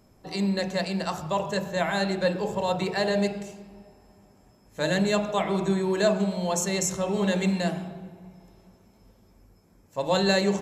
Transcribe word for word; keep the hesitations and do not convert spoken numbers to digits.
إنك إن أخبرت الثعالب الأخرى بألمك فلن يقطعوا ذيولهم وسيسخرون منا. فظل يخبر